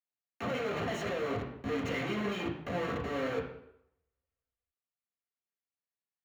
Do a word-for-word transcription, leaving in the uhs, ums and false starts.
Cleo Pesco, the genuinely poor